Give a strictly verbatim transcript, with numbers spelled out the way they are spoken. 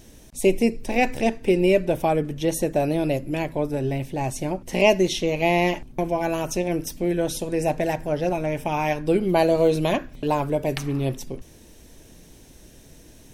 C'était très, très pénible de faire le budget cette année, honnêtement, à cause de l'inflation. Très déchirant. On va ralentir un petit peu là, sur les appels à projets dans le F A R deux, malheureusement. L'enveloppe a diminué un petit peu.